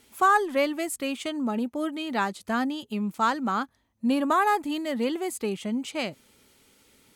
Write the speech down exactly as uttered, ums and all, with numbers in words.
Imphal railway station મણિપુરની રાજધાની ઇમ્ફાલમાં નિર્માણાધીન railway station છે.